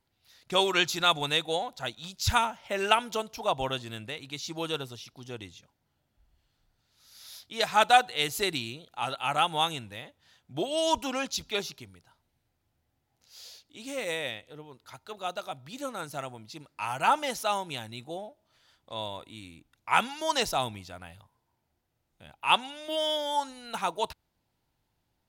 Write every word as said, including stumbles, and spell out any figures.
겨울을 지나 보내고 자 이 차 헬람 전투가 벌어지는데 이게 십오 절에서 십구 절이죠. 이 하닷 에셀이 아람 왕인데 모두를 집결시킵니다. 이게 여러분 가끔 가다가 미련한 사람 보면 지금 아람의 싸움이 아니고 어, 이 암몬의 싸움이잖아요. 암몬하고